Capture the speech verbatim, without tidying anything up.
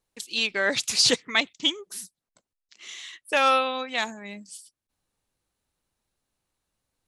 is eager to share my things. So yeah, yes.